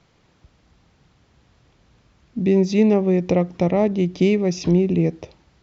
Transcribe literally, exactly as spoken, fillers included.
бензиновые трактора детей восьми лет